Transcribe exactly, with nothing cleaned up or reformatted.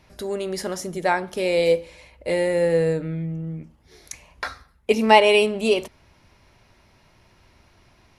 Mi sono sentita anche ehm, rimanere indietro.